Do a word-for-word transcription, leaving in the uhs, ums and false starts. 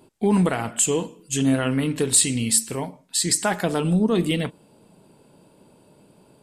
Un braccio, generalmente il sinistro, si stacca dal muro e viene